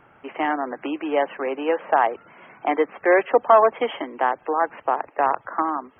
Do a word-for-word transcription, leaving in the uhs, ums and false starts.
be found on the B B S radio site and at spiritual politician dot blogspot dot com.